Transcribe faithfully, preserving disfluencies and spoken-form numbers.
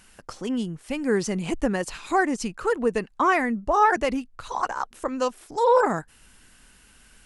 clinging fingers and hit them as hard as he could with an iron bar that he caught up from the floor.